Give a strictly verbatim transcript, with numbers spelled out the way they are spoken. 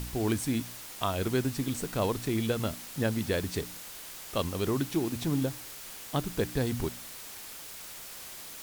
Policy Ayurveda ചികിത്സ cover ചെയ്യില്ലെന്നാ ഞാൻ വിചാരിച്ചേ. തന്നവരോട് ചോദിച്ചുമില്ല. അത് തെറ്റായിപ്പോയി.